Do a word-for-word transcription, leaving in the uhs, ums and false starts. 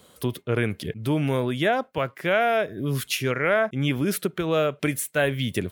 тут рынке. Думал я, пока вчера не выступила представитель